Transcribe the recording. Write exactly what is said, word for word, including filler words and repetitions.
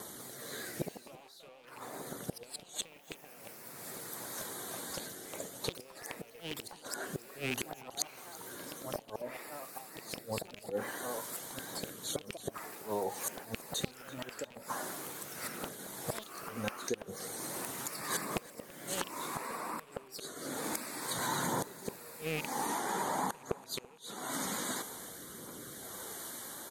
Oh, that's good.